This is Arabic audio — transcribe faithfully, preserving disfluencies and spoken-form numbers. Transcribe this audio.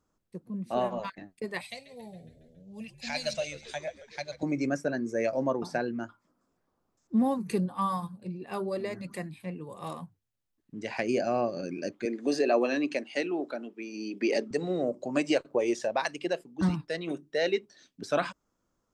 تكون فيها اه معنى يعني كده حلو. حاجة، والكوميديا طيب حاجة حاجة كوميدي مثلا زي عمر آه. وسلمى. ممكن اه الاولاني مم. كان حلو اه. دي حقيقة. اه الجزء الأولاني كان حلو، وكانوا بي... بيقدموا كوميديا كويسة. بعد كده في الجزء اه التاني والتالت بصراحة